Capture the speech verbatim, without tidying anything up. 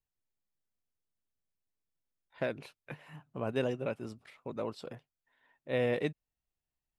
حلو. وبعدين لك دلوقتي، اصبر، هو ده اول سؤال. آه،